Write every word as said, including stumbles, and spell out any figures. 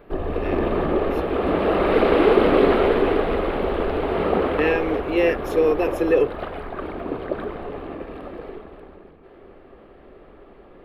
Um, yeah, so that's a little